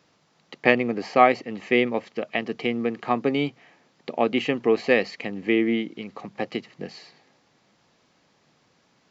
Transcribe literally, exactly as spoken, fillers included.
depending on the size and fame of the entertainment company, the audition process can vary in competitiveness